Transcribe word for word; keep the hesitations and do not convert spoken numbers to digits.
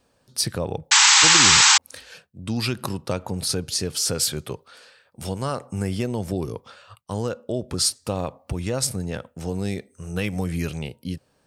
Цікаво. По-друге, дуже крута концепція Всесвіту. Вона не є новою, але опис та пояснення, вони неймовірні. І